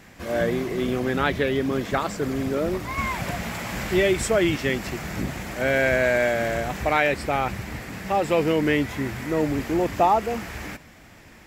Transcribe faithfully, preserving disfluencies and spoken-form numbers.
É, em, em homenagem a Iemanjá, se eu não me engano. E é isso aí, gente. É, a praia está razoavelmente não muito lotada.